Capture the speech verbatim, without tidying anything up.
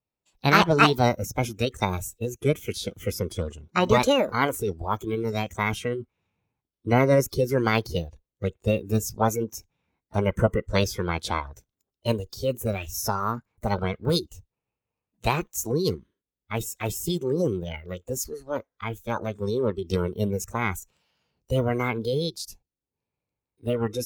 And I, I believe I, a special day class is good for for some children. I do but too. Honestly, walking into that classroom, none of those kids were my kid. Like, they, this wasn't an appropriate place for my child. And the kids that I saw, that I went, wait, that's Liam. I, I see Liam there. Like, this was what I felt like Liam would be doing in this class. They were not engaged. They were just